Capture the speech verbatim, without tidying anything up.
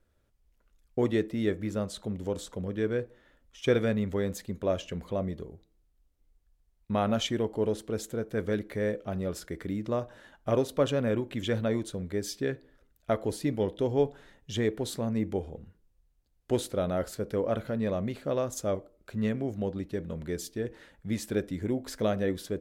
Odetý je v byzantskom dvorskom odeve s červeným vojenským plášťom chlamidov. Má naširoko rozprestreté veľké anielské krídla a rozpažené ruky v žehnajúcom geste ako symbol toho, že je poslaný Bohom. Po stranách svätého archaniela Michala sa k nemu v modlitebnom geste vystretých rúk skláňajú svätí